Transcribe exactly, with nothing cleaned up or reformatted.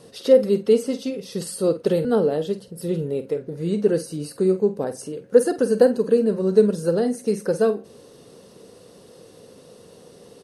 Ще дві тисячі шістсот три належить звільнити від російської окупації. Про це президент України Володимир Зеленський сказав